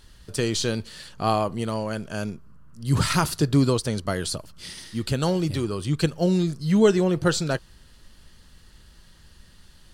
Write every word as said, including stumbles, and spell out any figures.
meditation, uh, you know, and, and you have to do those things by yourself. You can only yeah. do those. You can only, you are the only person that